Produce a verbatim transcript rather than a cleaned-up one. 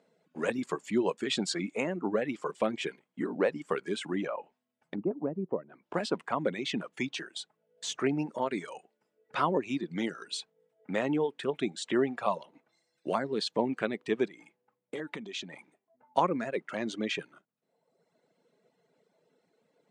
Ready for fuel efficiency and ready for function, you're ready for this Rio. And get ready for an impressive combination of features: streaming audio, power heated mirrors, manual tilting steering column, wireless phone connectivity, air conditioning, automatic transmission,